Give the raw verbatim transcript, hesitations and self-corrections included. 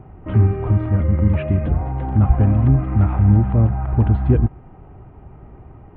zu Konzerten in die Städte. Nach Berlin, nach Hannover protestierten